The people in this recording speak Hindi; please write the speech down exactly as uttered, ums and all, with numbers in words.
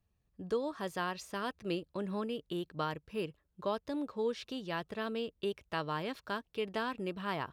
दो हजार सात में उन्होंने एक बार फिर गौतम घोष की यात्रा में एक तवायफ़ का किरदार निभाया।